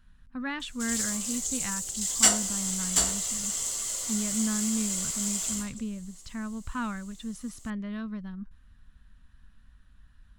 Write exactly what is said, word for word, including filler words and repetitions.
A rash word or a hasty act was followed by annihilation, and yet none knew what the nature might be of this terrible power which was suspended over them.